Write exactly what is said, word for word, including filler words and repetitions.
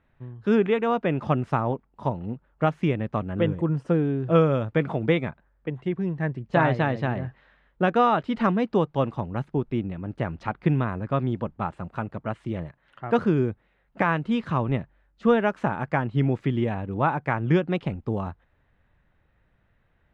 คือเรียกได้ว่าเป็นคอนซัลท์ของรัสเซียในตอนนั้นเลยเป็นกุนซือเออเป็นของเบ้งอ่ะเป็นที่พึ่งทางจิตใจใช่ใช่แล้วก็ที่ทำให้ตัวตนของรัสปูตินเนี่ยมันแจ่มชัดขึ้นมาแล้วก็มีบทบาทสำคัญกับรัสเซียเนี่ยก็คือการที่เขาเนี่ยช่วยรักษาอาการฮีโมฟิเลียหรือว่าอาการเลือดไม่แข็งตัว